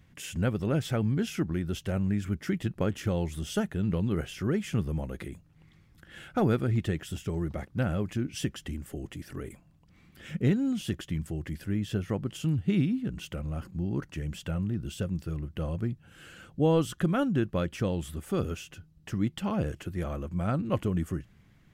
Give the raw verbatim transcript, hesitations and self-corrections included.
nevertheless how miserably the Stanleys were treated by Charles the Second on the restoration of the monarchy. However, he takes the story back now to sixteen forty-three. In sixteen forty-three, says Robertson, he, and Stanlach Moore, James Stanley, the seventh Earl of Derby, was commanded by Charles the First to retire to the Isle of Man, not only for